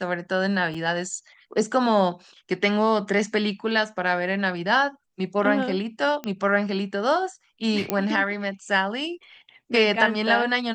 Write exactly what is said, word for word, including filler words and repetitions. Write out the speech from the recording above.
sobre todo en Navidad. Es, es como que tengo tres películas para ver en Navidad: Mi Pobre Ajá. Angelito, Mi Pobre Angelito dos y When Harry Met Sally, Me que también la veo en encanta. Año